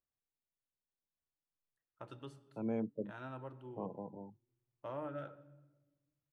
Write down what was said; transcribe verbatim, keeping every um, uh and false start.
هتتبسط. تمام. طب يعني انا اه برضو. اه اه اه لا،